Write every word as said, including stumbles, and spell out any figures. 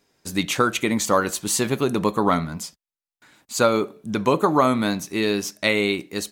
the church getting started, specifically the book of Romans. So the book of Romans is a is